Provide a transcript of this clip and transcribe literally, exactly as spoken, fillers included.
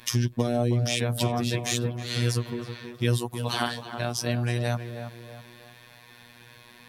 Çocuk bayağı iyiymiş ya falan demişti. Yaz okulu. Yaz okulu. Yaz Emre'yle.